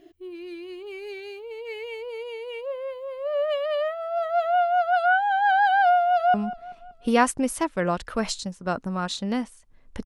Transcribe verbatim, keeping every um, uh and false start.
He asked me several odd questions about the Marchioness,